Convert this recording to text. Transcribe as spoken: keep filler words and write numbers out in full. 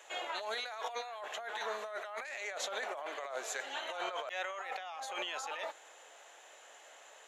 মহিলাসকলৰ অৰ্থনৈতিক উন্নয়নৰ কাৰণে এই আঁচনি গ্ৰহণ কৰা হৈছে। ধন্যবাদ। ইয়াৰ এটা আঁচনি আছিলে